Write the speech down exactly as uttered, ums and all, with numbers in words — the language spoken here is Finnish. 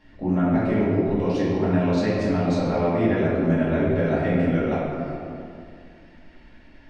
Kunnan väkiluku putosi tuhatseitsemänsataaviisikymmentäyksi henkilöllä.